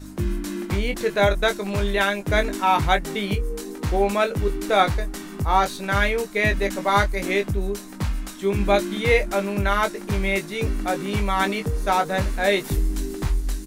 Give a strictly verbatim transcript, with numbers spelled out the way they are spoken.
पीठ दर्दक मूल्यांकन आ हड्डी, कोमल ऊतक आ स्नायुकेँ देखबाक हेतु चुम्बकीय अनुनाद इमेजिंग अधिमानित साधन अछि।